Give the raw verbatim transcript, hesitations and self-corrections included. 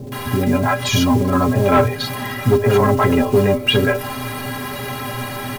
i onats són cronometrades, de forma que el temps